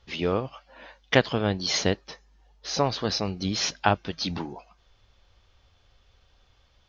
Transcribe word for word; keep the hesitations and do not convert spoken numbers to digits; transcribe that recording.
Vior, quatre-vingt-dix-sept, cent soixante-dix à Petit-Bourg